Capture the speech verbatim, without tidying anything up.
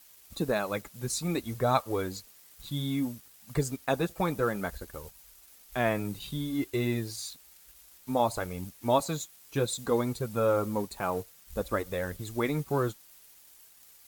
to that, like, the scene that you got was he, because at this point they're in Mexico, and he is, Moss, I mean, Moss is just going to the motel that's right there. He's waiting for his,